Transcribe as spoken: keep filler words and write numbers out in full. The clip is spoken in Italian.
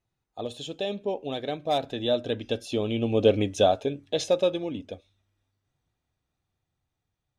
Allo stesso tempo, una gran parte di altre abitazioni non modernizzate è stata demolita.